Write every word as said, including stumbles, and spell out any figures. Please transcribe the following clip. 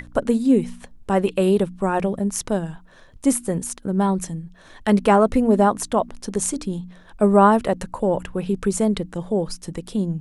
But the youth, by the aid of bridle and spur, distanced the mountain, and galloping without stop to the city, arrived at the court where he presented the horse to the king.